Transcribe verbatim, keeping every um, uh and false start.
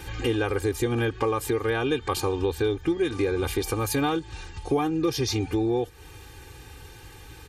en la recepción en el Palacio Real el pasado doce de octubre, el día de la fiesta nacional, cuando se situó